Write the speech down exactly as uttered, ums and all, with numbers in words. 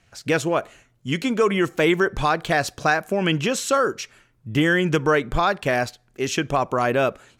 Guess what? You can go to your favorite podcast platform and just search During the Break Podcast. It should pop right up.